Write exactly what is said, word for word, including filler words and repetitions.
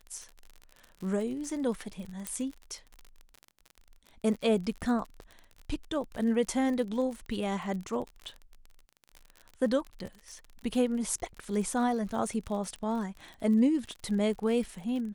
rose and offered him a seat. And Aide de Camp picked up and returned a glove Pierre had dropped. The doctors became respectfully silent as he passed by, and moved to make way for him.